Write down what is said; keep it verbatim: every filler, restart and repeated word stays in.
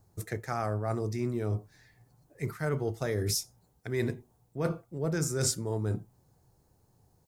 Kaká or Ronaldinho, incredible players. I mean, what what is this moment